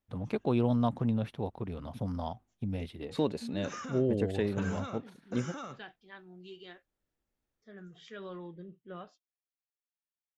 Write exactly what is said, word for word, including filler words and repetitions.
でも結構いろんな国の人が来るような、そんなイメージで。そうですね。めちゃくちゃいろんな。日本